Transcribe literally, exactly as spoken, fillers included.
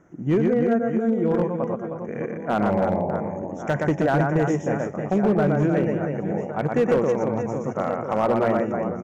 有名な国、ヨーロッパとかって、あの、比較的安定してたりとか、今後何十年になっても、ある程度その街とか変わらないと思います。